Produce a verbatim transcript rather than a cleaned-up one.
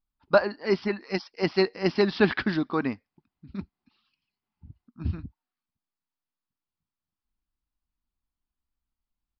Bah, et c'est et c'est- et c'est- et c'est le seul que je connais.